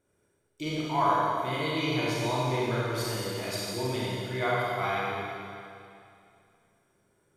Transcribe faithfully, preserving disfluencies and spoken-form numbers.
In art, vanity has long been represented as a woman preoccupied with